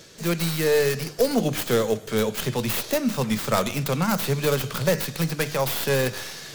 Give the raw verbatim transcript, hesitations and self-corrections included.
Door die, uh, die omroepster op, uh, op Schiphol, die stem van die vrouw, die intonatie, hebben we er wel eens op gelet. Ze klinkt een beetje als... Uh,